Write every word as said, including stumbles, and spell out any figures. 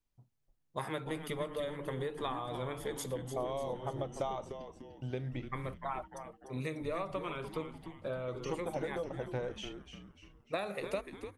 واحمد مكي برضه ايام ما كان بيطلع زمان في اتش دبور. اه، ومحمد سعد، الليمبي. محمد سعد، الليمبي، اه طبعا عرفتهم. آه كنت شفت بشوفهم الحاجات دي ولا ما يعني. لحقتهاش؟ لا لحقتها.